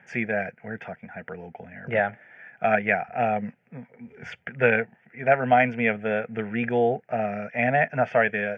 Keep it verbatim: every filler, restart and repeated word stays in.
see that. We're talking hyper-local here. But, yeah. Uh, yeah. Um, the that reminds me of the, the Regal uh, annex. No, sorry, the